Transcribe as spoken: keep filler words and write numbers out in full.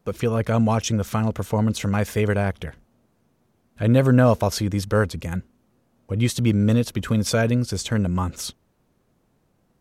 but feel like I'm watching the final performance from my favorite actor. I never know if I'll see these birds again. What used to be minutes between sightings has turned to months.